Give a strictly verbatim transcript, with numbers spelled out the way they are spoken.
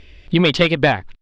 You may take it back.